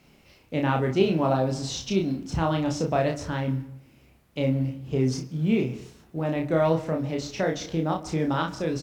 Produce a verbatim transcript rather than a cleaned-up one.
in Aberdeen while I was a student, telling us about a time in his youth when a girl from his church came up to him after the